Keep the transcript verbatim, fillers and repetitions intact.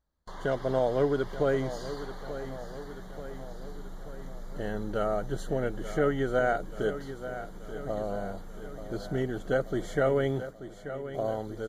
Jumping all over the place, and uh, just wanted to show you that that uh, this meter is definitely showing um, that